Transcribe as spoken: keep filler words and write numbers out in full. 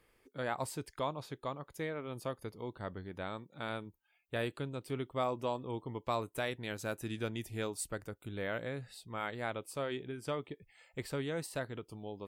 uh, ja, als het kan, als je kan acteren, dan zou ik dat ook hebben gedaan. En ja, je kunt natuurlijk wel dan ook een bepaalde tijd neerzetten die dan niet heel spectaculair is. Maar ja, dat zou je, dat zou ik, ik zou juist zeggen dat de Mol dat